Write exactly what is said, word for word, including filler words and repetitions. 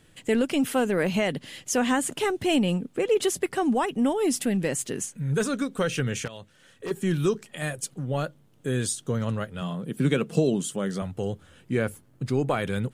They're looking further ahead. So has campaigning really just become white noise to investors? That's a good question, Michelle. If you look at what is going on right now, if you look at the polls, for example, you have Joe Biden